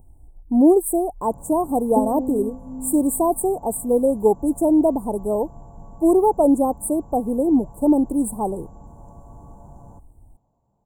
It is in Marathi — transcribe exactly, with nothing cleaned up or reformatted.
मूळचे आजच्या हरियाणातील सिरसाचे असलेले गोपीचंद भार्गव पूर्व पंजाबचे पहिले मुख्यमंत्री झाले.